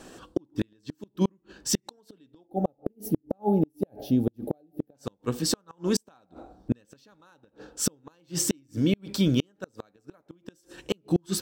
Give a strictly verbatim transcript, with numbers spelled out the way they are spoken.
O Trilhas de Futuro se consolidou como a principal iniciativa de qualificação profissional no Estado. Nessa chamada, são mais de seis mil e quinhentas vagas gratuitas em cursos